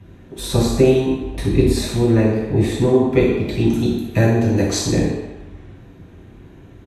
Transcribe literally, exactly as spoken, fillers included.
sustain to its full length with no break between it and the next note.